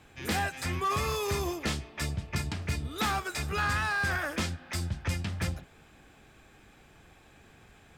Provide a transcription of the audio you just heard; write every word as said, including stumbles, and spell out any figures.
Let's move. Love is blind.